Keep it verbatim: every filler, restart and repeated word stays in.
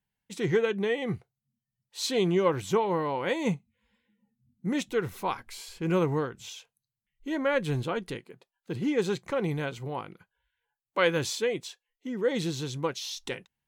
Used to hear that name? Senor Zorro, eh? Mister Fox, in other words. He imagines, I take it, that he is as cunning as one. By the saints, he raises as much stench